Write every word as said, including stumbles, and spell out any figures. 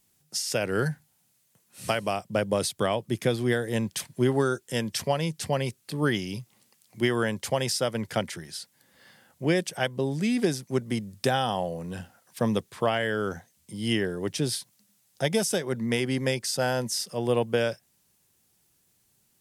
setter by by Buzzsprout because we are in we were in twenty twenty-three. We were in twenty-seven countries, which I believe is would be down from the prior year, which is, I guess that would maybe make sense a little bit.